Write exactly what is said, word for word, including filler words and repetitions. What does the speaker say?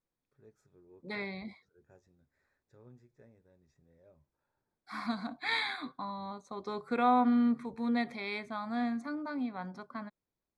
플렉스블 워킹 네. 을 가지는 좋은 직장에 다니시네요. 어 저도 그런 부분에 대해서는 상당히 만족하는